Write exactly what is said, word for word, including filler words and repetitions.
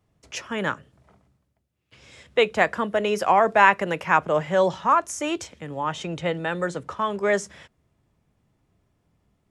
China. Big tech companies are back in the Capitol Hill hot seat. In Washington, members of Congress